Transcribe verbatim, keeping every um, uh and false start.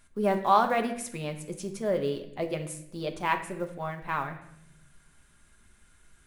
We have already experienced its utility against the attacks of a foreign power.